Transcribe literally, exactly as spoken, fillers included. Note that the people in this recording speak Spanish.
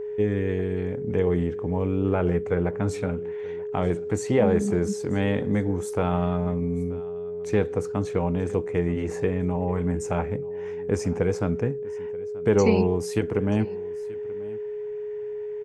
eh, de oír como la letra de la canción. A veces, pues sí, a veces me, me gustan ciertas canciones, lo que dicen o el mensaje es interesante, Sí, pero siempre me,